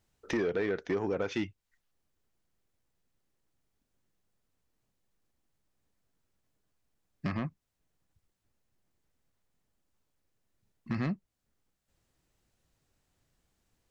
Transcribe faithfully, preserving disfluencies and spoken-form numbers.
divertido, era divertido jugar así. Ujú, ujú.